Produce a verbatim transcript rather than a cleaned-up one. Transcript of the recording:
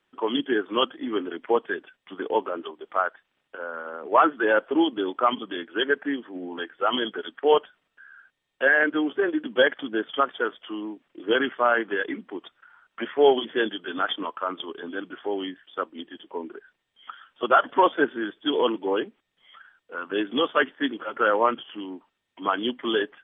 The committee has not even reported to the organs of the party. Uh, once they are through, they will come to the executive, who will examine the report, and they will send it back to the structures to verify their input before we send it to the National Council and then before we submit it to Congress. So that process is still ongoing. Uh, there is no such thing that I want to manipulate